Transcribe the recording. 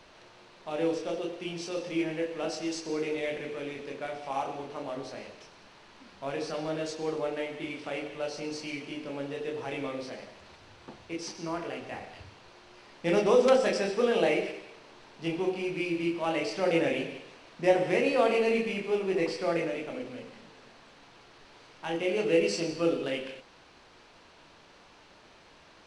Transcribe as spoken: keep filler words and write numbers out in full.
अरे उसका तो तीनशे three hundred plus he scored in A triple E, ते काय फार मोठा माणूस आहे. और if someone has scored one ninety-five plus in C E T तो म्हणजे ते भारी माणूस आहे. It's not like that. You know, those who are successful in life, जिनको की we we call extraordinary, they are very ordinary people with extraordinary commitment. I'll tell you a very simple, like